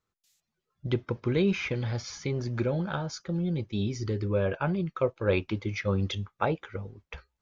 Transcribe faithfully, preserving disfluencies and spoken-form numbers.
The population has since grown as communities that were unincorporated joined the pike road.